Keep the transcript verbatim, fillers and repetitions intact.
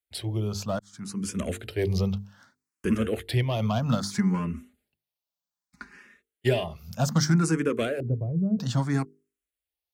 im Zuge des Livestreams so ein bisschen aufgetreten sind, denn heute auch Thema in meinem Livestream waren. Ja, erstmal schön, dass ihr wieder dabei, dabei seid. Ich hoffe, ihr habt